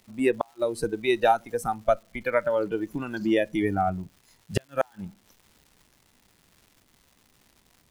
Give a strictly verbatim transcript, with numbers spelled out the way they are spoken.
බිය බාල ඖෂධ බිය ජාතික සම්පත් පිට රටවලට විකුණන බිය ඇති වෙලාලු. ජනරාණි